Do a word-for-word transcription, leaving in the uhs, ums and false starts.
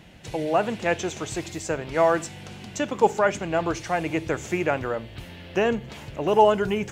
eleven catches for sixty-seven yards. Typical freshman numbers trying to get their feet under him. Then, a little underneath